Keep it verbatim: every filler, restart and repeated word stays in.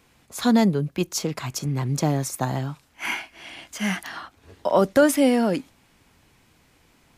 선한 눈빛을 가진 남자였어요. 자, 어떠세요?